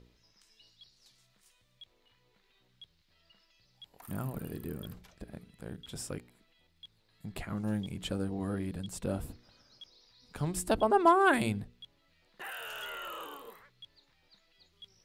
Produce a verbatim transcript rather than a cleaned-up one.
Now what are they doing? Dang, they're just like encountering each other worried and stuff. Come step on the mine!